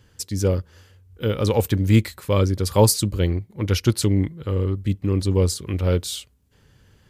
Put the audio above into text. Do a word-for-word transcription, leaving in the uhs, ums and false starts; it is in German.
dieser, äh, also auf dem Weg quasi, das rauszubringen, Unterstützung äh, bieten und sowas und halt